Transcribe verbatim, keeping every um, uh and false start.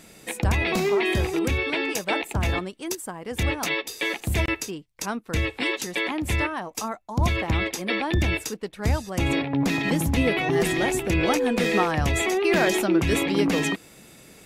Stylish crossover with plenty of upside on the inside as well. Safety, comfort, features, and style are all found in abundance with the Trailblazer. This vehicle has less than one hundred miles. Here are some of this vehicle's